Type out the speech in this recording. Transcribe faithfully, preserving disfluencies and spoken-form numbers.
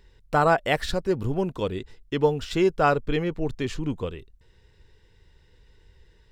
তারা একসাথে ভ্রমণ করে এবং সে তার প্রেমে পড়তে শুরু করে।